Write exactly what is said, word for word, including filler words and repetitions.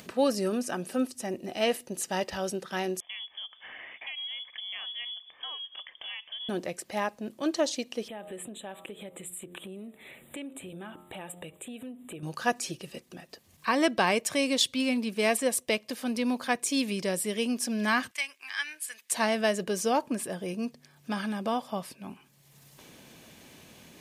Symposiums am fünfzehnten elften zweitausenddreiundzwanzig und Experten unterschiedlicher wissenschaftlicher Disziplinen dem Thema Perspektiven Demokratie gewidmet. Alle Beiträge spiegeln diverse Aspekte von Demokratie wider. Sie regen zum Nachdenken an, sind teilweise besorgniserregend, machen aber auch Hoffnung.